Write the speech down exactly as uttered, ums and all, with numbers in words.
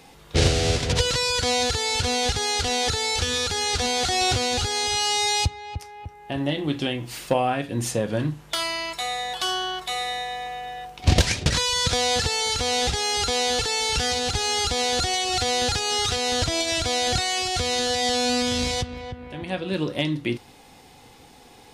And then we're doing five and seven. Then we have a little end bit.